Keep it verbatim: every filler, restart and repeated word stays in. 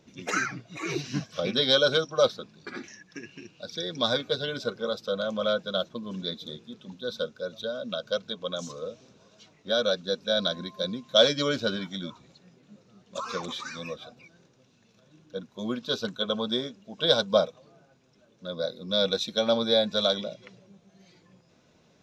फायदे घ्यायला सगळे पुढे असतात ते. असे महाविकास आघाडी सरकार असताना मला त्यांना आठवण करून द्यायची आहे की तुमच्या सरकारच्या नाकारतेपणामुळं या राज्यातल्या नागरिकांनी काळी दिवाळी साजरी केली होती मागच्या वर्षी दोन वर्षांनी. कारण कोविडच्या संकटामध्ये कुठेही हातभार न न लसीकरणामध्ये यांचा लागला,